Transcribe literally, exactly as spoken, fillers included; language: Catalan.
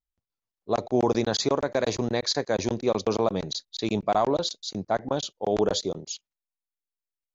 La coordinació requereix un nexe que ajunti els dos elements, siguin paraules, sintagmes o oracions.